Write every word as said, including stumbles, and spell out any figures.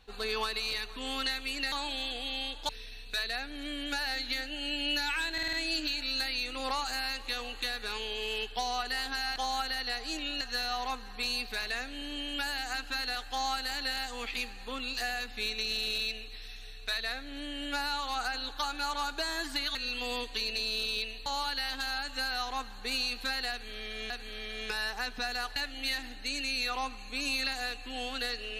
وليكون من فلما جن عليه الليل رأى كوكبا قالها قال لئن ذا ربي فلما أفل قال لا أحب الآفلين فلما رأى القمر بازغا الموقنين قال هذا ربي فلما أفل لم يهدني ربي لأكونن